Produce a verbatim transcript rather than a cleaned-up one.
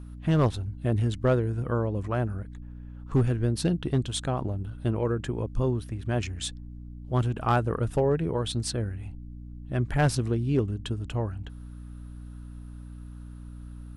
Hamilton and his brother the Earl of Laneric, who had been sent into Scotland in order to oppose these measures, wanted either authority or sincerity, and passively yielded to the torrent.